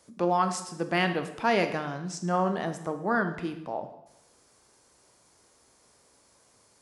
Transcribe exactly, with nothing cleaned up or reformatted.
belongs to the band of Payagans known as the Worm People.